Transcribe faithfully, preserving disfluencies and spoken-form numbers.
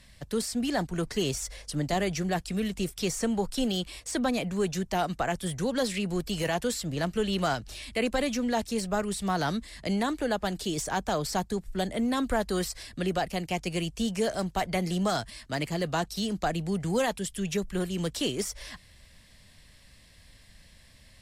sembilan puluh kes. Sementara jumlah kumulatif kes sembuh kini sebanyak dua juta empat ratus dua belas ribu tiga ratus sembilan puluh lima. Daripada jumlah kes baru semalam, enam puluh lapan kes atau satu perpuluhan enam peratus melibatkan kategori tiga, empat dan lima, manakala baki empat ribu dua ratus tujuh puluh lima kes